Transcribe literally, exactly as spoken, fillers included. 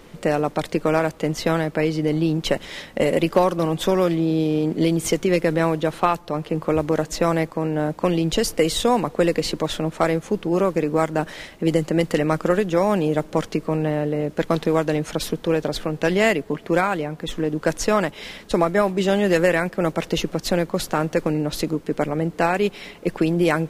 alla particolare attenzione ai paesi dell'I N C E. Eh, ricordo non solo gli, le iniziative che abbiamo già fatto anche in collaborazione con, con l'I N C E stesso, ma quelle che si possono fare in futuro, che riguarda evidentemente le macroregioni, i rapporti con le, per quanto riguarda le infrastrutture trasfrontalieri, culturali, anche sull'educazione. Insomma, abbiamo bisogno di avere anche una partecipazione costante con i nostri gruppi parlamentari e quindi anche